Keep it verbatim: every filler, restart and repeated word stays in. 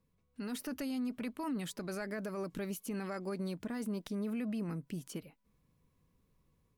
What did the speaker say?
Но что-то я не припомню, чтобы загадывала провести новогодние праздники не в любимом Питере.